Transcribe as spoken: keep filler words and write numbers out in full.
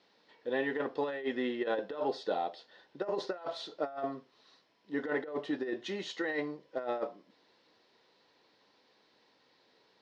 And then you're going to play the uh, double stops. Double stops, um, you're going to go to the G string, uh,